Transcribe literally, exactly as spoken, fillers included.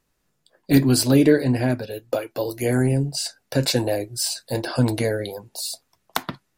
It was later inhabited by Bulgarians, Pechenegs and Hungarians.